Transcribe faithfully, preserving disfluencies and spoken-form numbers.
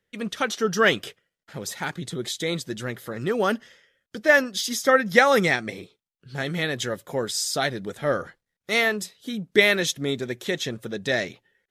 even touched her drink. I was happy to exchange the drink for a new one, but then she started yelling at me. My manager, of course, sided with her, and he banished me to the kitchen for the day.